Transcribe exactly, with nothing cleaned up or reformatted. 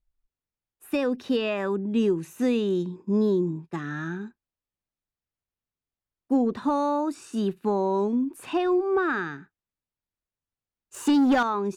小橋流水人家，故土時風臭馬，夕陽